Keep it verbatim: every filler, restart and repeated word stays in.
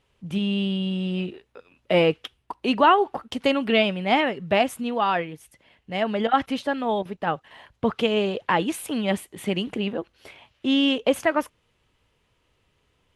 de é, igual que tem no Grammy, né? Best New Artist, né? O melhor artista novo e tal. Porque aí sim ia- seria incrível. E esse negócio